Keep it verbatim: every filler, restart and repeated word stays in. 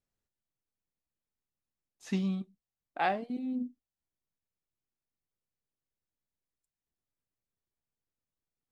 Sí, ahí,